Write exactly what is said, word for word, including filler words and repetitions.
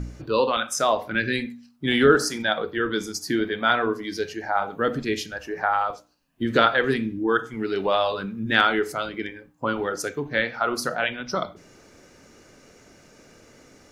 build on itself. And I think, you know, you're seeing that with your business too, the amount of reviews that you have, the reputation that you have, you've got everything working really well. And now you're finally getting to the point where it's like, okay, how do we start adding in a truck?